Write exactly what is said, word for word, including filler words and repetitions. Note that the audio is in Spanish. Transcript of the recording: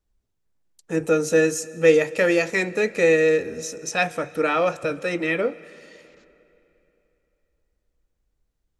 Entonces veías que había gente que, s- ¿sabes? Facturaba bastante dinero.